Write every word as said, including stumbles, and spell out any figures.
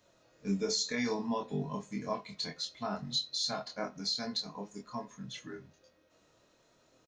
The scale model of the architect's plans sat at the center of the conference room.